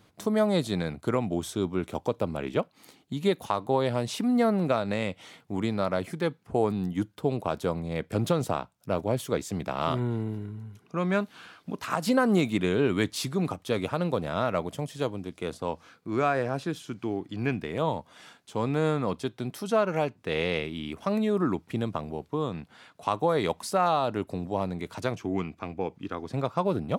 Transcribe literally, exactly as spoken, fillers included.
투명해지는 그런 모습을 겪었단 말이죠. 이게 과거에 한 십 년간의 우리나라 휴대폰 유통 과정의 변천사라고 할 수가 있습니다. 음. 그러면 뭐 다 지난 얘기를 왜 지금 갑자기 하는 거냐라고 청취자분들께서 의아해 하실 수도 있는데요. 저는 어쨌든 투자를 할 때 이 확률을 높이는 방법은 과거의 역사를 공부하는 게 가장 좋은 방법이라고 생각하거든요.